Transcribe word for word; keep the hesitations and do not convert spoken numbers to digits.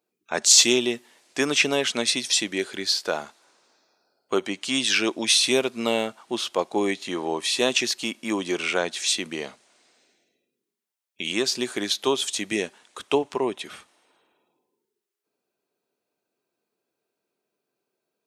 Отселе ты начинаешь носить в себе Христа. Попекись же усердно успокоить его всячески и удержать в себе. Если Христос в тебе, кто против?